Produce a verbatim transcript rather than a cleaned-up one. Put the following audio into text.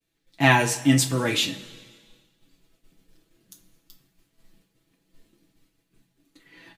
as inspiration.